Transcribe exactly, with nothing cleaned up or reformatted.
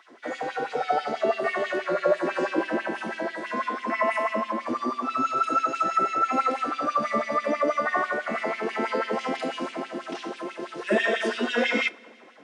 There's a lady